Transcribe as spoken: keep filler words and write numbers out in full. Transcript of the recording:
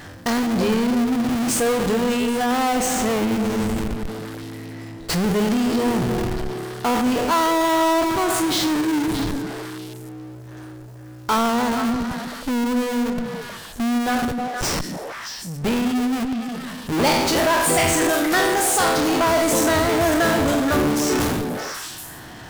And in so doing I say to the leader of the opposition, I will not be lectured about sexism and misogyny by this man. I will not